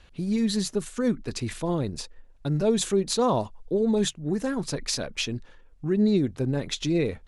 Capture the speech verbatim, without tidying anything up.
he uses the fruit that he finds, and those fruits are, almost without exception, renewed the next year.